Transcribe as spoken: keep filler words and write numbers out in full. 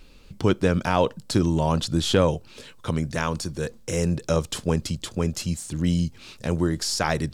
put them out to launch the show. We're coming down to the end of twenty twenty-three, and we're excited